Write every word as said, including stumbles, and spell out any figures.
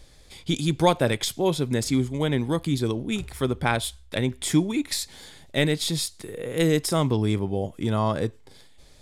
He he brought that explosiveness. He was winning Rookies of the Week for the past, I think, two weeks. And it's just, it's unbelievable. You know, it